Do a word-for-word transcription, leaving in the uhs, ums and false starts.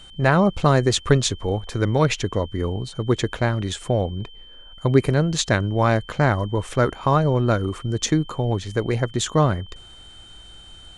Now apply this principle to the moisture globules of which a cloud is formed, and we can understand why a cloud will float high or low from the two causes that we have described.